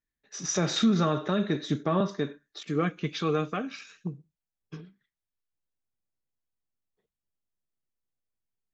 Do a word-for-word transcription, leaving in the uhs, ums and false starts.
Ça sous-entend que tu penses que tu as quelque chose à faire?